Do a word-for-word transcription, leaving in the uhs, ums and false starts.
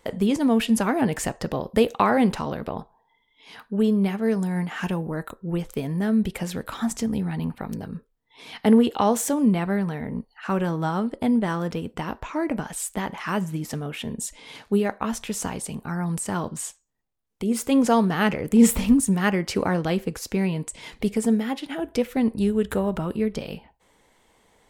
these emotions are unacceptable. They are intolerable. We never learn how to work within them because we're constantly running from them. And we also never learn how to love and validate that part of us that has these emotions. We are ostracizing our own selves. These things all matter. These things matter to our life experience, because imagine how different you would go about your day.